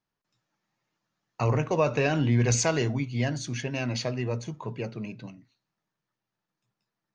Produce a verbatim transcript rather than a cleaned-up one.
Aurreko batean Librezale wikian zuzenean esaldi batzuk kopiatu nituen.